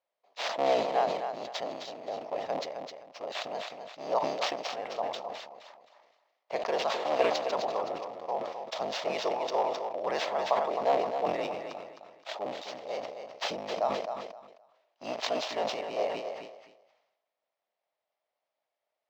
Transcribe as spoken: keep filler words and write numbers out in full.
수명이란 이천이십 년구 현재 조회수는 이억 칠천회를 넘어서고 있습니다. 댓글에서 한계를 찾아보는 정도로 전 세계적으로 오래 사랑받고 있는 오늘이 송진의 기입니다. 이천칠 년 대비해